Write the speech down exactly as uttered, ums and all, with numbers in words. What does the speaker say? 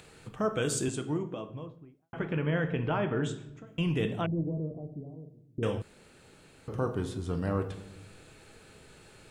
The Purpose is a group of mostly African-American divers trained in underwater archaeology skills. The Purpose is a merit.